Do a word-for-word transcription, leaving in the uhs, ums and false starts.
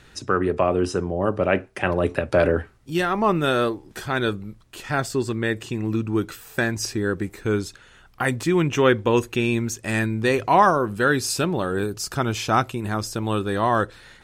Suburbia bothers them more, but I kind of like that better. Yeah, I'm on the kind of Castles of Mad King Ludwig fence here because I do enjoy both games, and they are very similar. It's kind of shocking how similar they are.